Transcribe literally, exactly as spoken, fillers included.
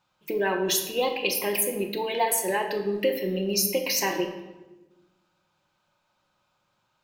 Egitura guztiak estaltzen dituela salatu dute feministek sarri.